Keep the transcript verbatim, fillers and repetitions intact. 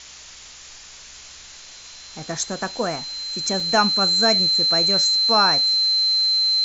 это что такое? Сейчас дам по заднице, пойдешь спать.